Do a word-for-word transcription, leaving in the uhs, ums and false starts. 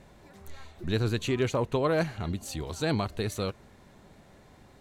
Biglietto da Cirios autore ambiziose, ma attesa